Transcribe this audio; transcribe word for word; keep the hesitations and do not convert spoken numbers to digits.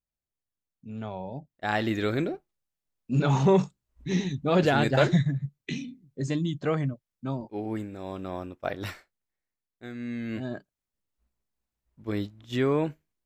No, Ah, el hidrógeno. no, no, ¿Es un ya, ya. metal? Es el nitrógeno. No. Uy, no, no, no baila. Mm, Eh, voy yo.